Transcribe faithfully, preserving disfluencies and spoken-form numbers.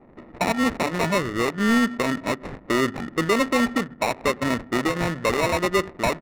आपने पढ़ना है रेडमी टेन एक्स ए जी। तो दोनों फोन की बात करते हैं। वीडियो में बढ़िया लगे तो